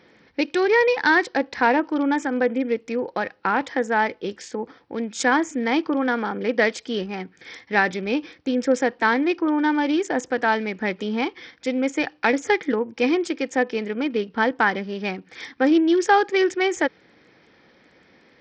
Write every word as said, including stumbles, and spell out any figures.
Victoria ने आज अठारह कोरोना संबंधी मृत्यु और आठ हजार एक सौ उनचास नए कोरोना मामले दर्ज किए हैं। राज्य में तीन सौ सत्तानवे कोरोना मरीज अस्पताल में भर्ती हैं, जिनमें से अड़सठ लोग गहन चिकित्सा केंद्र में देखभाल पा रहे हैं। वहीं न्यू साउथ वेल्स में